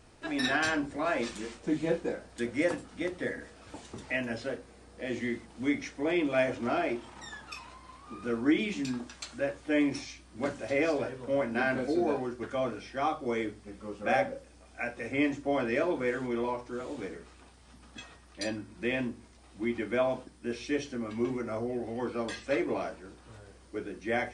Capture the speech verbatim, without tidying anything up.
I mean, nine flights to get there. To get get there, and as I, as you we explained last night, the reason that things went to hell at point nine four was because of shock wave back at the hinge point of the elevator, and we lost our elevator. And then we developed this system of moving a whole horizontal stabilizer with a jack